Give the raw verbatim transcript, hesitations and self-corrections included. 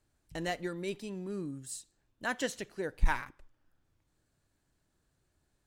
and that you're making moves not just to clear cap,